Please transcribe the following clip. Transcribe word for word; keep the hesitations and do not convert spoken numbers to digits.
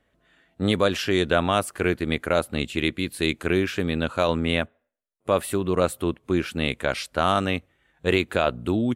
Небольшие дома с крытыми красной черепицей крышами на холме, повсюду растут пышные каштаны, река Дуть